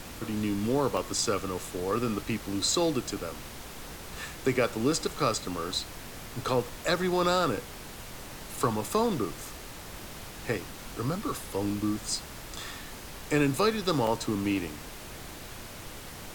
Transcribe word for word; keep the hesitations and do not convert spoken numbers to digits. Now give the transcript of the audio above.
He knew more about the seven oh four than the people who sold it to them. They got the list of customers and called everyone on it from a phone booth. Hey, remember phone booths? And invited them all to a meeting.